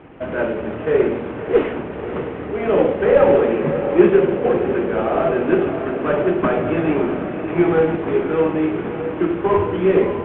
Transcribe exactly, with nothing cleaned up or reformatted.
That is the case. Well, you know, family is important to God, and this is reflected by giving humans the ability to procreate.